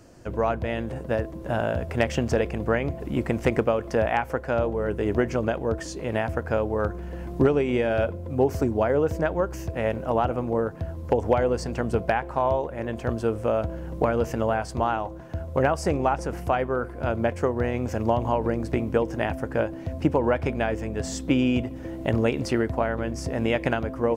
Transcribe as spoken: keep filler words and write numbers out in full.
The broadband that uh, connections that it can bring. You can think about uh, Africa, where the original networks in Africa were really uh, mostly wireless networks, and a lot of them were both wireless in terms of backhaul and in terms of uh, wireless in the last mile. We're now seeing lots of fiber uh, metro rings and long-haul rings being built in Africa, people recognizing the speed and latency requirements and the economic growth